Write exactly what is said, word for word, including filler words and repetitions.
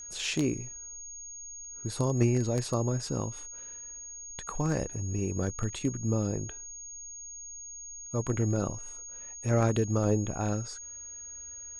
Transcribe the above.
It's she, who saw me as I saw myself, to quiet in me my perturbed mind, opened her mouth, ere I did mind to ask,